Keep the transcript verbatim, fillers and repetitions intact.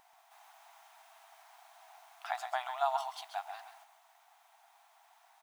ใครจะไปรู้เล่าว่าเขาคิดแบบนั้น